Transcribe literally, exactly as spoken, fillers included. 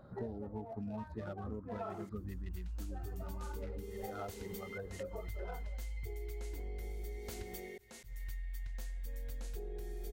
ko ubu ku munsi habarurwa ibirego bibiri by'ubujura mu gihe mbere hakirwaga ibirego bitanu